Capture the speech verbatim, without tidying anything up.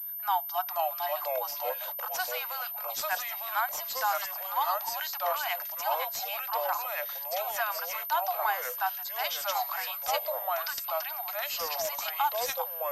На оплату комунальних послуг. Про це заявили у Міністерстві фінансів та рекомендували обговорити проект втілення цієї програми. Кінцевим результатом має стати те, що українці будуть отримувати субсидії авторську.